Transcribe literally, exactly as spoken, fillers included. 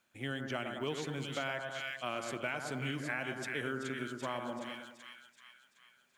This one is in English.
Hearing Johnny Wilson is back, uh, so that's a new added terror to this problem.